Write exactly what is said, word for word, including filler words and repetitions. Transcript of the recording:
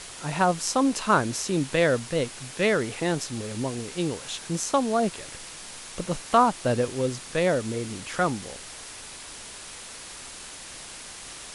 I have sometimes seen bear baked very handsomely among the English, and some like it, but the thought that it was bear made me tremble.